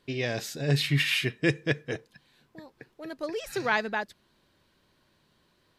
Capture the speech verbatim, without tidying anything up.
Yes, as you should. Well, when the police arrive about